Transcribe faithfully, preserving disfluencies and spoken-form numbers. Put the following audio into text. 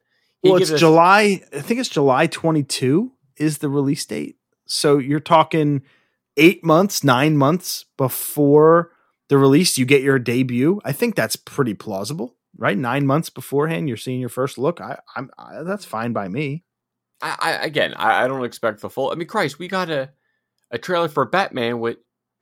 He well, it's us- July. I think it's July twenty-second is the release date. So you're talking eight months, nine months before the release, you get your debut. I think that's pretty plausible, right? Nine months beforehand, you're seeing your first look. I, I'm I, that's fine by me. I, I again, I, I don't expect the full. I mean, Christ, we got a a trailer for Batman with